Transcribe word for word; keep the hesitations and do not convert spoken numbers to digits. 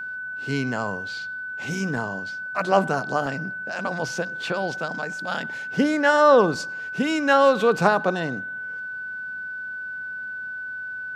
He knows. He knows. I love that line. That almost sent chills down my spine. He knows. He knows what's happening.